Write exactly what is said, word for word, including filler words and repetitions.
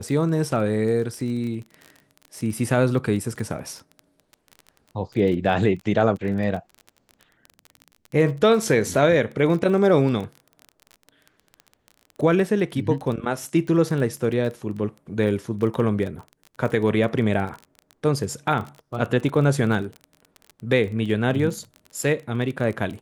a ver si, si, si sabes lo que dices que sabes. Ok, dale, tira la primera. Entonces, a ver, pregunta número uno. ¿Cuál es el equipo Ujú. con más títulos en la historia del fútbol, del fútbol colombiano? Categoría Primera A. Entonces, A, ¿Cuál? Atlético Nacional. B, Ujú. Millonarios. C, América de Cali.